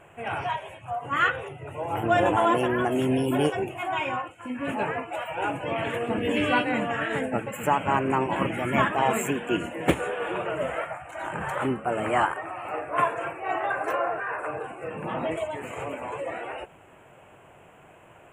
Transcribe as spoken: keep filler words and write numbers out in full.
Ang daming namimili. Pagsakan ng Ordaneta City, Ampalaya.